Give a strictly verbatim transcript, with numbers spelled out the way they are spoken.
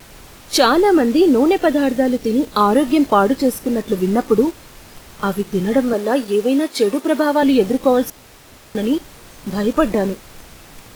చాలా మంది నూనె పదార్థాలు తిని ఆరోగ్యం పాడు చేసుకున్నట్లు విన్నప్పుడు అవి తినడం వల్ల ఏవైనా చెడు ప్రభావాలు ఎదుర్కోవాల్సి భయపడ్డాను.